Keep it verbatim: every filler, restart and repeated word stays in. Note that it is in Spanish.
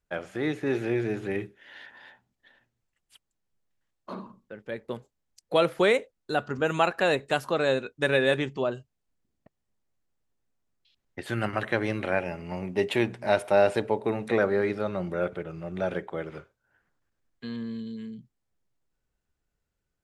Sí, sí, sí, sí, sí. Perfecto. ¿Cuál fue la primera marca de casco re- de realidad virtual? Es una marca bien rara, ¿no? De hecho, hasta hace poco nunca la había oído nombrar, pero no la recuerdo. Mm,